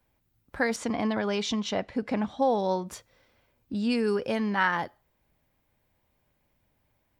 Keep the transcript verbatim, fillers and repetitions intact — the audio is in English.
person in the relationship who can hold you in that